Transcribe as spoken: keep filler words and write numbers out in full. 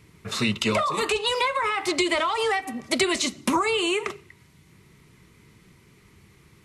Plead guilty. No, look, you never have to do that. All you have to do is just breathe.